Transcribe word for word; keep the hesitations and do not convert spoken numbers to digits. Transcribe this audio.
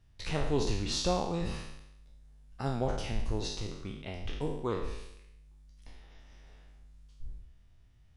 What chemicals did we start with, and what chemicals did we end up with?